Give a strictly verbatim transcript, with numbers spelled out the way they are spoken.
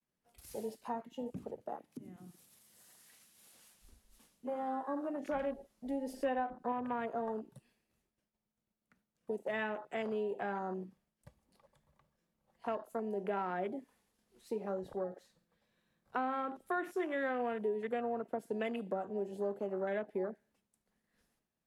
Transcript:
It is packaging, put it back. Yeah. Now, I'm going to try to do the setup on my own without any um, help from the guide. See how this works. Um, first thing you're going to want to do is you're going to want to press the menu button, which is located right up here.